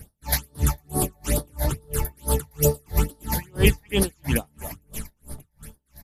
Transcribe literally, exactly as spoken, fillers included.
에이스리엔입니다.